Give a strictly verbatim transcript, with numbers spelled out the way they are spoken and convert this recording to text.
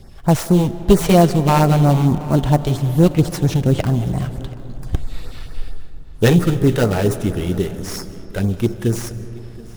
hast du bisher so wahrgenommen und hat dich wirklich zwischendurch angenervt? Wenn von Peter Weiß die Rede ist, dann gibt es